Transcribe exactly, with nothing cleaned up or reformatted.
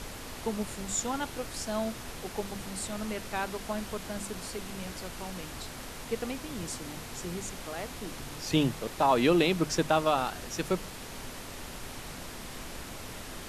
como funciona a profissão ou como funciona o mercado ou qual a importância dos segmentos atualmente. Porque também tem isso, né? Se reciclar é tudo. Sim, total. E eu lembro que você tava... Você foi